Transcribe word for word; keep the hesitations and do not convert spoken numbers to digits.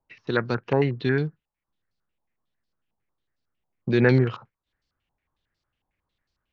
C'est la bataille de, de Namur.